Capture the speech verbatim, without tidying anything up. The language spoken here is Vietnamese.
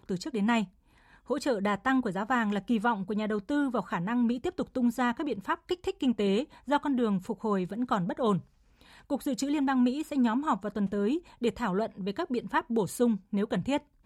từ trước đến nay. Hỗ trợ đà tăng của giá vàng là kỳ vọng của nhà đầu tư vào khả năng Mỹ tiếp tục tung ra các biện pháp kích thích kinh tế do con đường phục hồi vẫn còn bất ổn. Cục Dự trữ Liên bang Mỹ sẽ nhóm họp vào tuần tới để thảo luận về các biện pháp bổ sung nếu cần thiết.